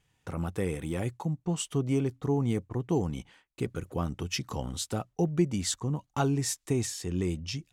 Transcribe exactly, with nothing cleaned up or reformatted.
Tra materia è composto di elettroni e protoni che, per quanto ci consta, obbediscono alle stesse leggi